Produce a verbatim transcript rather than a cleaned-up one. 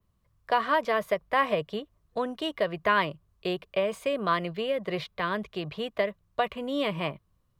कहा जा सकता है कि, उनकी कविताएं, एक ऐसे मानवीय दृष्टांत के भीतर पठनीय हैं